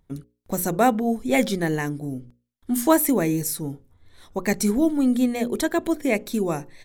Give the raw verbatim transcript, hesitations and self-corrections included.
kwa sababu ya jina langu. Mfuasi wa Yesu. Wakati huo mwingine utakapodhihakiwa